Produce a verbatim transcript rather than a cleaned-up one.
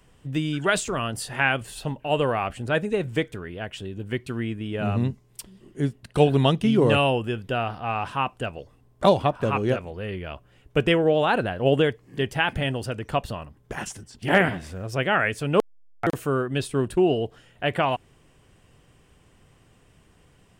the restaurants have some other options. I think they have Victory, actually. The Victory, the... Um, mm-hmm. Is Golden Monkey? or No, the, the uh, Hop Devil. Oh, Hop Devil, Hop yeah. Devil, there you go. But they were all out of that. All their, their tap handles had the cups on them. Bastards. Yes. I was like, all right, so no for Mister O'Toole at Colorado.